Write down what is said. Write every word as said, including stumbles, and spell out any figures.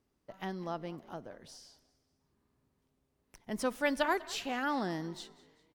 and loving others. And so, friends, our challenge